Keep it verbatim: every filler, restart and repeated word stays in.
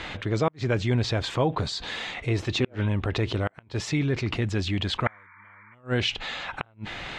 Because obviously that's UNICEF's focus, is the children in particular, and to see little kids, as you described, malnourished and